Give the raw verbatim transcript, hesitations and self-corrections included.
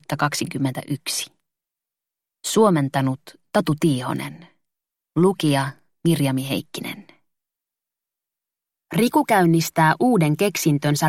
kautta kaksikymmentäyksi. Suomentanut Tatu Tiihonen. Lukija Mirjami Heikkinen. Riku käynnistää uuden keksintönsä